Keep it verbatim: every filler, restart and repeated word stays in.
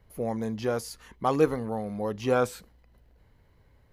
formed in just my living room or just